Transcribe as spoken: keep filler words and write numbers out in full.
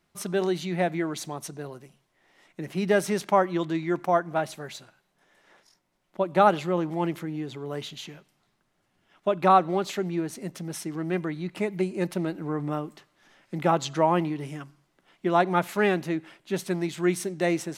responsibilities, you have your responsibility. And if he does his part, you'll do your part and vice versa. What God is really wanting from you is a relationship. What God wants from you is intimacy. Remember, you can't be intimate and remote, and God's drawing you to him. You're like my friend who just in these recent days has